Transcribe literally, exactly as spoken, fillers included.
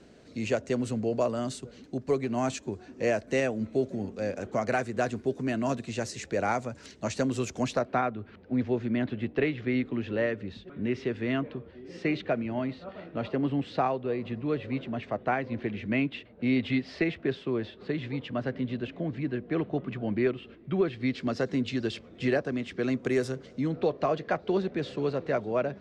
e já temos um bom balanço. O prognóstico é até um pouco, é, com a gravidade um pouco menor do que já se esperava. Nós temos hoje constatado o envolvimento de três veículos leves nesse evento, seis caminhões. Nós temos um saldo aí de duas vítimas fatais, infelizmente, e de seis pessoas, seis vítimas atendidas com vida pelo Corpo de Bombeiros, duas vítimas atendidas diretamente pela empresa e um total de quatorze pessoas até agora